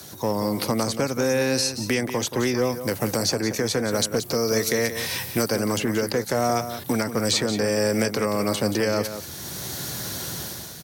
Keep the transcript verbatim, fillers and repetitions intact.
con zonas verdes, bien construido. Le faltan servicios en el aspecto de que no tenemos biblioteca, una conexión de metro nos vendría